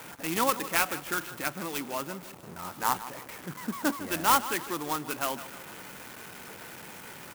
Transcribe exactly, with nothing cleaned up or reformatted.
And you know what the Catholic Church definitely wasn't? Gnostic. Gnostic. The Gnostics were the ones that held